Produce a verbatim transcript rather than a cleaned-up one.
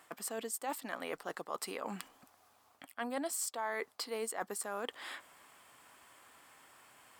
episode is definitely applicable to you. I'm going to start today's episode